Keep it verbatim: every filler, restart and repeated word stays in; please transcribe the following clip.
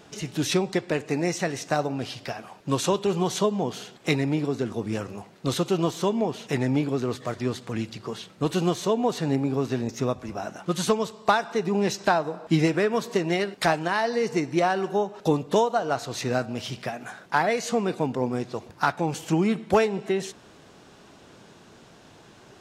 Institución que pertenece al Estado mexicano. Nosotros no somos enemigos del gobierno, nosotros no somos enemigos de los partidos políticos, nosotros no somos enemigos de la iniciativa privada, nosotros somos parte de un Estado y debemos tener canales de diálogo con toda la sociedad mexicana. A eso me comprometo, a construir puentes.